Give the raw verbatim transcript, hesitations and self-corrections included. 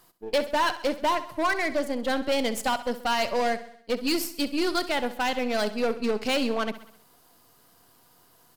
If that if that corner doesn't jump in and stop the fight, or if you if you look at a fighter and you're like, you you okay? You want to